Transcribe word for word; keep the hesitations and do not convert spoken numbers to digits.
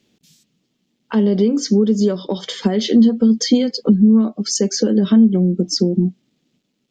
Allerdings wurde sie auch oft falsch interpretiert und nur auf sexuelle Handlungen bezogen.